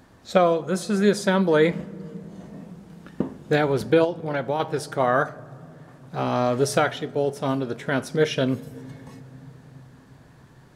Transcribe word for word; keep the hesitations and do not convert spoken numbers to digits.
So this is the assembly that was built when I bought this car. Uh, this actually bolts onto the transmission